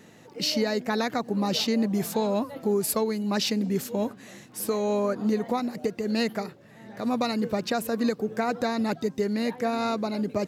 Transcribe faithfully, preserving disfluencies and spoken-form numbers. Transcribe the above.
She haikalaka ku machine before, ku sewing machine before. So nilikuwa natetemeka. Kama bana nipatia sa vile kukata na tetemeka, bana nipatia